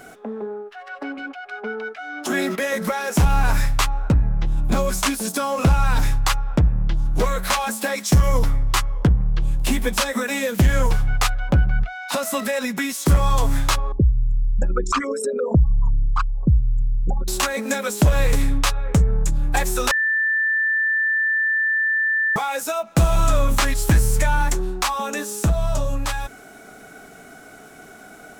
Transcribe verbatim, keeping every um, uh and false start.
Dream big, rise high. No excuses, don't lie. Work hard, stay true. Keep integrity in view. Hustle daily, be strong. Never choose in the wrong. Strength, never sway. Excellent. Rise above, reach the sky. On his soul.